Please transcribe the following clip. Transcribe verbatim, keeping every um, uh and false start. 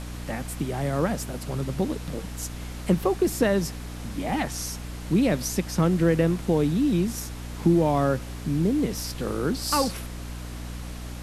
That's the I R S. That's one of the bullet points. And Focus says, yes, we have six hundred employees who are ministers. Oh.